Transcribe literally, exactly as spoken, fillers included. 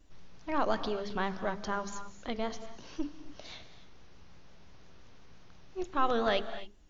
I got lucky with my reptiles, I guess. It's probably like